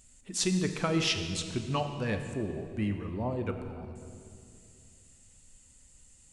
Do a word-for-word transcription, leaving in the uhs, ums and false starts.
Its indications could not therefore be relied upon.